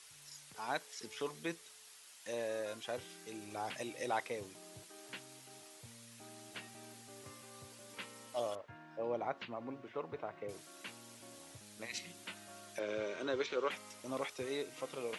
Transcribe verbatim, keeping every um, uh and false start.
عدس بشوربة آه مش عارف الع... العكاوي. اه هو العدس معمول بشوربة عكاوي. ماشي. آه انا يا باشا رحت انا رحت ايه الفترة اللي